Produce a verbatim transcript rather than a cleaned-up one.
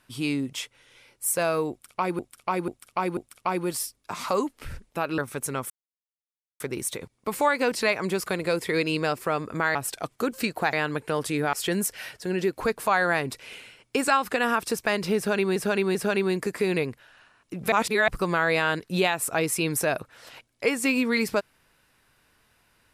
huge. So I would, I would, I would, I would hope that if it's enough for these two. Before I go today, I'm just going to go through an email from Mary. Asked a good few questions on McNulty questions, so I'm going to do a quick fire round. Is Alf going to have to spend his honeymoon, his honeymoon, his honeymoon cocooning? Very typical Marianne. Yes, I assume so. Is he really supposed